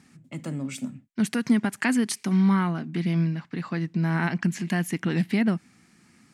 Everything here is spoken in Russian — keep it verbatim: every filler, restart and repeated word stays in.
это нужно. Ну, что-то мне подсказывает, что мало беременных приходит на консультации к логопеду.